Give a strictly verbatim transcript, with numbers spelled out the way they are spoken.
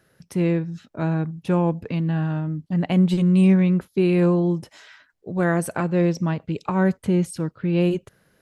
uh, job in a, an engineering field, whereas others might be artists or create.